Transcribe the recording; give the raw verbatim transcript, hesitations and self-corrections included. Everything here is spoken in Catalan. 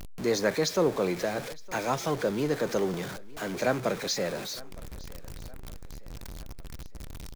Des d'aquesta localitat, agafa el camí de Catalunya, entrant per Caseres.